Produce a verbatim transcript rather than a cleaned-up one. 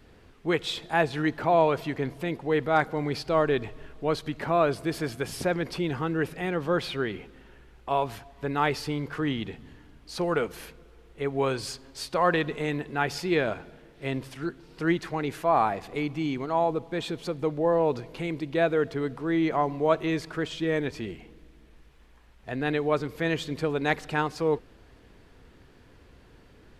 which, as you recall, if you can think way back when we started, was because this is the seventeen hundredth anniversary of the Nicene Creed. Sort of. It was started in Nicaea in three twenty-five A D, when all the bishops of the world came together to agree on what is Christianity. And then it wasn't finished until the next council.